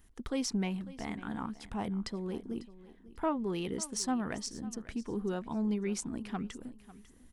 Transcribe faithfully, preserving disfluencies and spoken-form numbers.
The place may have been unoccupied until lately. Probably it is the summer residence of people who have only recently come to it.